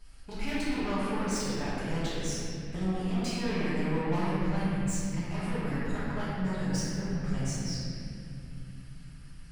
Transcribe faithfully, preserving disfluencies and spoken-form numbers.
Compared to the well-forested at the edges, but in the interior there were wide plains, and everywhere park-like meadows and open places.